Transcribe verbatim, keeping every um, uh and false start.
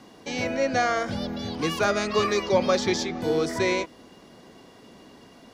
Inina, misava ngoni komba shoshi kose.